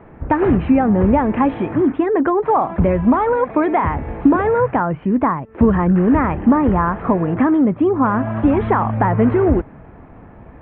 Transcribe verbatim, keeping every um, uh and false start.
当你需要能量开始一天的工作 ，There's Milo for that. Milo 搞手袋，富含牛奶、麦芽和维他命的精华，减少百分之五。